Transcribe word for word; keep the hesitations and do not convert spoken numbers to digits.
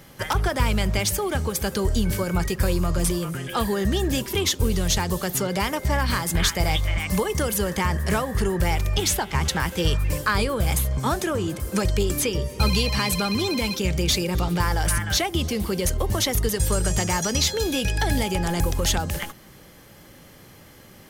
Akadálymentes szórakoztató informatikai magazin, ahol mindig friss újdonságokat szolgálnak fel a házmesterek. Bojtor Zoltán, Rauk Róbert és Szakács Máté. iOS, Android vagy pé cé? A gépházban minden kérdésére van válasz. Segítünk, hogy az okos eszközök forgatagában is mindig ön legyen a legokosabb.